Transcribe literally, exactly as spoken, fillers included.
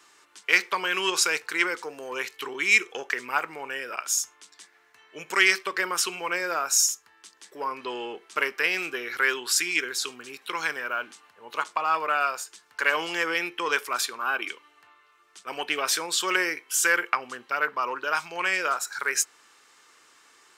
Esto a menudo se describe como destruir o quemar monedas. Un proyecto quema sus monedas cuando pretende reducir el suministro general. En otras palabras, crea un evento deflacionario. La motivación suele ser aumentar el valor de las monedas,